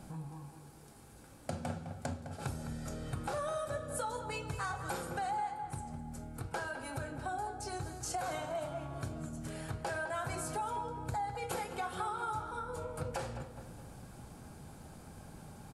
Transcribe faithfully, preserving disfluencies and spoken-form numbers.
Mama told me I was best, arguing punch to the chest. Girl, now be strong, let me take you home.